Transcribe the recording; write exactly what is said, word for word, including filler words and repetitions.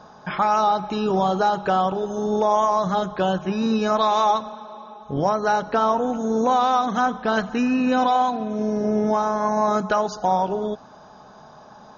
وذكروا الله كثيرا وذكروا الله كثيرا وانتصروا